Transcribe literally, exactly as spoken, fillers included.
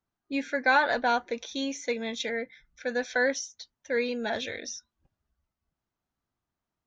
You forgot about the key signature for the first three measures.